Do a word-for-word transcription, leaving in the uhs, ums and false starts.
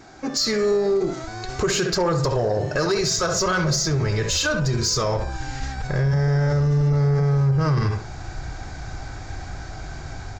to push it towards the hole. At least that's what I'm assuming. It should do so. And... Uh, hmm...